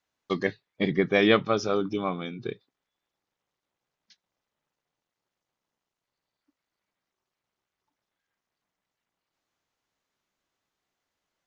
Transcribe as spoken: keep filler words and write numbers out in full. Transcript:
o que, el que te haya pasado últimamente.